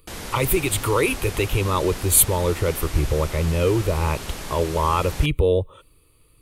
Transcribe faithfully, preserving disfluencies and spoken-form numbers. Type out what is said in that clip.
I think it's great that they came out with this smaller tread for people. Like, I know that a lot of people